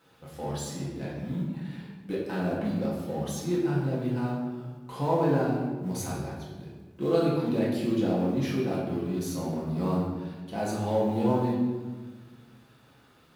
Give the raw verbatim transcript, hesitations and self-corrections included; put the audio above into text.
و فارسی دنی به عربی و فارسی پهلوی هم کاملا مسلط بوده. دوران کودکی و جوانی شد در دوره سامانیان که از حامیان